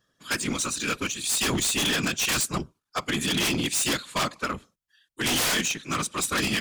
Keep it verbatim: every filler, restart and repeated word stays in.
Необходимо сосредоточить все усилия на честном определении всех факторов, влияющих на распространение